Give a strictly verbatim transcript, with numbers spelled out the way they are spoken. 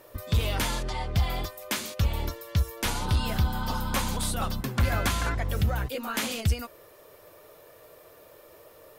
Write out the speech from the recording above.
Yeah. Yeah. Uh, what's up? Yo, I got the rock in my hands, ain't no